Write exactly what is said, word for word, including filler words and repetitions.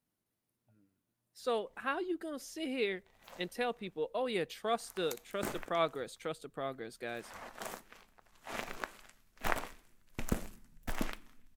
So how you gonna sit here and tell people, oh yeah, trust the trust the progress, trust the progress, guys.